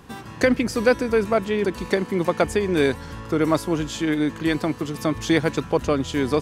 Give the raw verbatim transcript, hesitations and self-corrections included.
Kemping Sudety to jest bardziej taki kemping wakacyjny, który ma służyć klientom, którzy chcą przyjechać, odpocząć,